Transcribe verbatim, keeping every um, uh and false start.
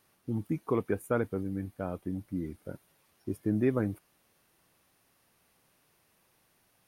Un piccolo piazzale pavimentato in pietra si estendeva in